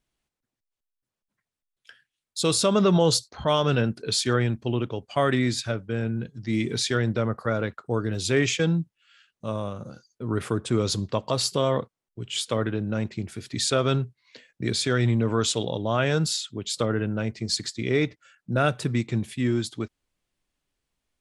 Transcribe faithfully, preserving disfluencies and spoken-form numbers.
So some of the most prominent Assyrian political parties have been the Assyrian Democratic Organization, uh, referred to as Mtaqasta, which started in nineteen fifty-seven, the Assyrian Universal Alliance, which started in nineteen sixty-eight, not to be confused with